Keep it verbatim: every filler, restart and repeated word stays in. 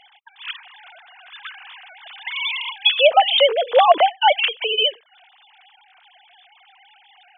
И машины года А четыре.